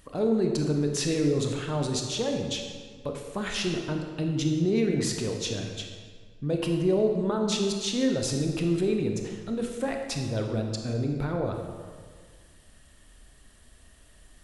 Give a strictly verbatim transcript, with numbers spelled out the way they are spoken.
Not only do the materials of houses change, but fashion and engineering skill change, making the old mansions cheerless and inconvenient and affecting their rent-earning power.